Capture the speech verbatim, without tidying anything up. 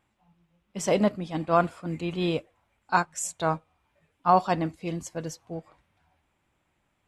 Es erinnert mich an Dorn von Lilly Axster, auch ein empfehlenswertes Buch.